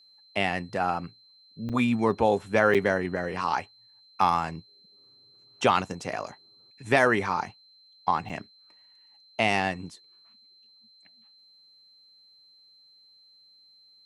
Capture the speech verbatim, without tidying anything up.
And um, we were both very, very, very high on Jonathan Taylor. Very high on him. And